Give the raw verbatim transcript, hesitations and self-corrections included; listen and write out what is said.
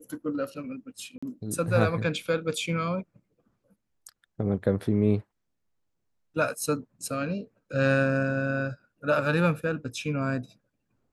شفت كل افلام الباتشينو. تصدق لا ما كانش فيها الباتشينو قوي. كمان كان في مين؟ لا تصدق ثواني. آه... لا غالبا فيها الباتشينو عادي.